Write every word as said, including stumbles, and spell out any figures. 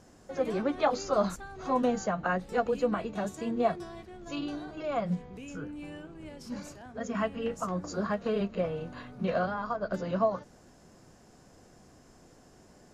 这里也会掉色。后面想吧，要不就买一条金链，金链子，而且还可以保值，还可以给女儿啊或者儿子以后